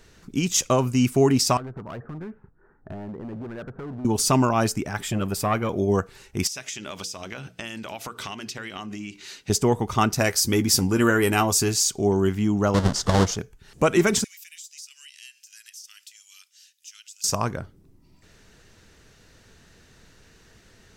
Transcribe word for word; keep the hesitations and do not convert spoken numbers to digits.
each of the forty sagas of Icefunders, and in a given episode, we will summarize the action of the saga or a section of a saga and offer commentary on the historical context, maybe some literary analysis, or review relevant scholarship. But eventually we finish the summary and then it's time to uh, judge the saga.